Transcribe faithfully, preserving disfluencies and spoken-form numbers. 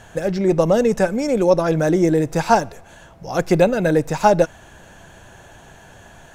لأجل ضمان تأمين الوضع المالي للاتحاد، مؤكدا أن الاتحاد